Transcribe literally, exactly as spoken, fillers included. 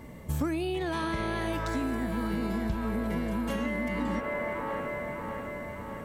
Free like